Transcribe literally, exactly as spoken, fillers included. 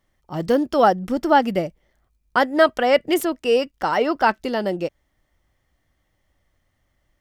ಅದಂತೂ ಅದ್ಭುತ್ವಾಗಿದೆ! ಅದ್ನ ಪ್ರಯತ್ನಿಸೋಕೆ ಕಾಯೋಕ್ ಆಗ್ತಿಲ್ಲ ನಂಗೆ.